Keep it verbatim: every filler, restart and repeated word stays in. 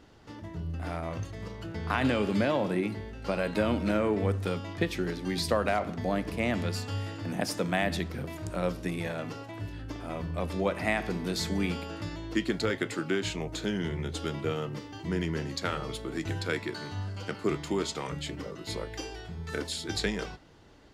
Uh, I know the melody, but I don't know what the picture is. We start out with a blank canvas, and that's the magic of, of, the, uh, uh, of what happened this week. He can take a traditional tune that's been done many, many times, but he can take it and, and put a twist on it, you know. It's like, it's, it's him.